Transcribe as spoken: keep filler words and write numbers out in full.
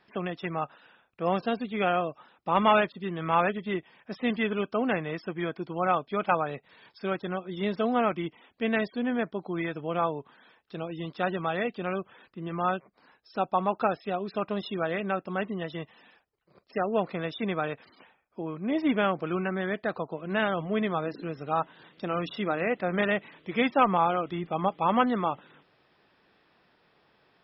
ဆုံတဲ့အချိန်မှာဒေါ်အောင်ဆန်းစုကြည်ကတော့ဘာမှပဲဖြစ်ဖြစ်မြန်မာပဲဖြစ်ဖြစ်အဆင်ပြေသလိုသုံးနိုင်တယ်ဆိုပြီးတော့သူသဘောထားကိုပြောထားပါတယ်ဆိုတော့ကျွန်တော်အရင်ဆုံးကတော့ဒီပင်နိုင်ဆွေးနွေးမဲ့ပုံကိုယ်ရဲ့သဘောထားကိုကျွန်တော်အရင်ကြားကြပါတယ်ကျွန်တော်တို့ဒီမြန်မာစာပါမောက္ခဆရာဦးစောထွန်းရှိပါတယ်နောက်သမိုင်းပညာရှင်ဆရာဦးအောင်ခင်လည်းရှိနေပါတယ်ဟိုနှင်းစီပန်းကိုဘလို့နာမည်ပဲတက်ခေါ်ခေါ်အနံ့ကတော့မွေးနေမှာပဲဆိုတဲ့စကားကျွန်တော်တို့ရှိပါတယ်ဒါပေမဲ့လည်းဒီကိစ္စမှာတော့ဒီဘာမှဘာမှမြန်မာ